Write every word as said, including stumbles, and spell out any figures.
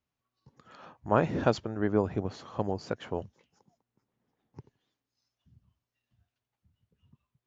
My husband revealed he was homosexual.